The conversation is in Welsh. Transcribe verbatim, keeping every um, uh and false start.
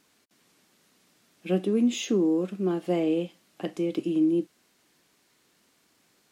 Rydw i'n siŵr mai fe ydy'r unig